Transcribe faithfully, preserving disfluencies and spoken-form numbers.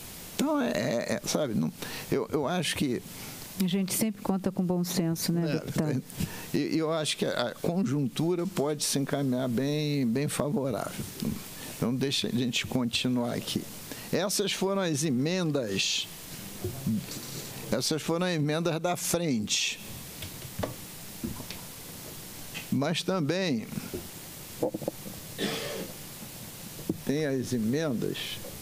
Então, é, é, sabe, não, eu, eu acho que... A gente sempre conta com bom senso, né, é, deputado? E eu acho que a conjuntura pode se encaminhar bem, bem favorável. Então, deixa a gente continuar aqui. Essas foram as emendas, essas foram as emendas da frente. Mas também tem as emendas